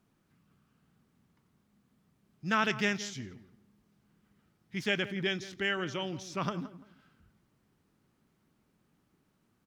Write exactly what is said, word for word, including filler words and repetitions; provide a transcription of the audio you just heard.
not against you. He said if he didn't spare his own son,